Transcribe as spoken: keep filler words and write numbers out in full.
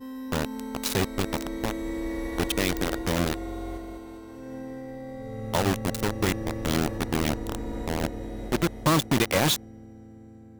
Always been so grateful for you for doing it. Would it cause me to ask